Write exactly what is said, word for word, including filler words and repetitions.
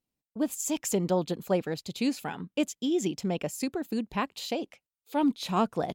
With six indulgent flavors to choose from, it's easy to make a superfood-packed shake. From chocolate